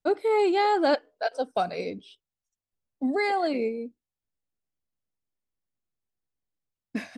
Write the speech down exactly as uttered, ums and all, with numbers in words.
Okay, yeah, that that's a fun age. Really?